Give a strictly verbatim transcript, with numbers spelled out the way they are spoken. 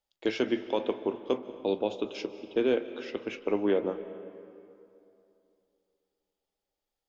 Кеше бик каты куркып, албасты төшеп китә дә кеше кычкырып уяна.